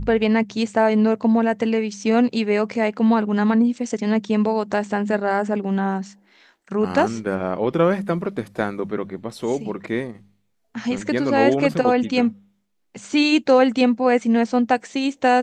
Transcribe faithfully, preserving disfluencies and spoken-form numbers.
Súper bien aquí, estaba viendo como la televisión y veo que hay como alguna manifestación aquí en Bogotá, están cerradas algunas rutas. Anda, otra vez están protestando, pero ¿qué pasó? Sí. ¿Por qué? Ay, No es que tú entiendo, no sabes hubo uno que hace todo el poquito. tiempo, sí, todo el tiempo es, si no son taxistas,